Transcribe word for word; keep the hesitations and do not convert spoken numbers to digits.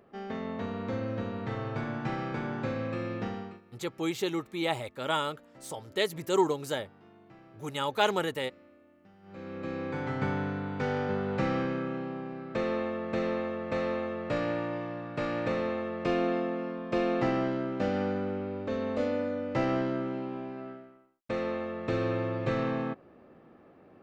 आमचे पयशे लुटपी ह्या हॅकरांक सोमतेच भितर उडोवंक जाय. गुन्यांवकार मरे ते.